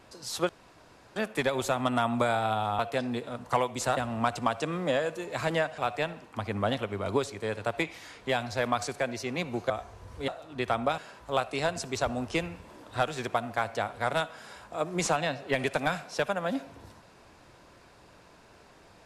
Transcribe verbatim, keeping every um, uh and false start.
sebenarnya tidak usah menambah latihan kalau bisa yang macam-macam ya, itu hanya latihan makin banyak lebih bagus gitu ya. Tetapi yang saya maksudkan di sini bukan ya, ditambah latihan sebisa mungkin harus di depan kaca, karena misalnya yang di tengah siapa namanya?